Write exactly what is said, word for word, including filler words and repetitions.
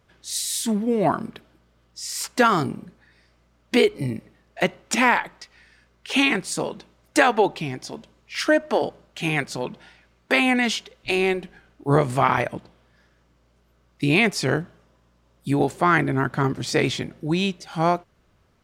swarmed, stung, bitten, attacked, canceled, double canceled, triple canceled, banished, and reviled? The answer you will find in our conversation. We talk